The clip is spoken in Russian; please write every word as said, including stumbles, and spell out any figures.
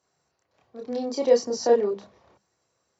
Вот мне интересно салют